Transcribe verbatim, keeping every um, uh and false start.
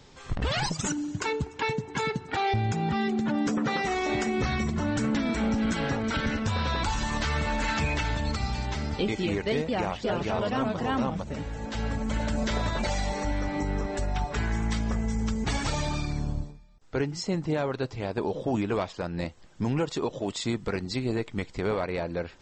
Efirde Yaşlar Programması. birinji sentýabrda täze okuw ýyly başlandy. Müňlerçe okuwçy birinji gezek mektebe barýarlar.